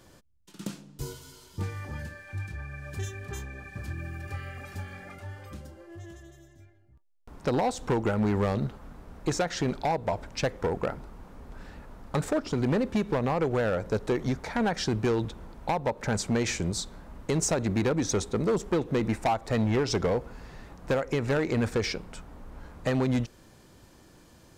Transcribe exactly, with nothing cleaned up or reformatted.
The last program we run is actually an A B A P check program. Unfortunately, many people are not aware that there, you can actually build A B A P transformations inside your B W system, those built maybe five, ten years ago, that are very inefficient. And when you